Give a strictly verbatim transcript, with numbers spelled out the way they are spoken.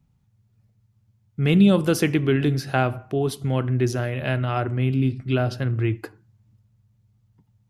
Many of the city buildings have post-modern design and are mainly glass and brick.